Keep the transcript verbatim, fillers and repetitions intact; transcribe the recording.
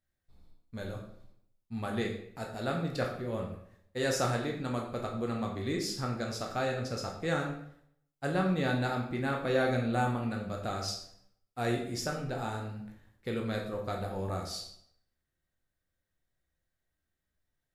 Melo, mali. At alam ni Jack yun. Kaya sa halip na magpatakbo ng mabilis hanggang sa kaya ng sasakyan, alam niya na ang pinapayagan lamang ng batas ay isang daan kilometro kada oras.